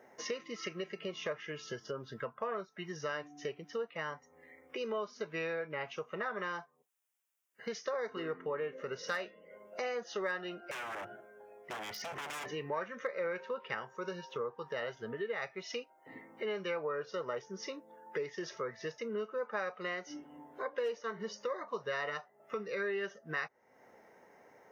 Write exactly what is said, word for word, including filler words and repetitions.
Safety significant structures, systems, and components be designed to take into account the most severe natural phenomena historically reported for the site and surrounding area. The receiver needs a margin for error to account for the historical data's limited accuracy, and in their words, the licensing basis for existing nuclear power plants are based on historical data from the area's max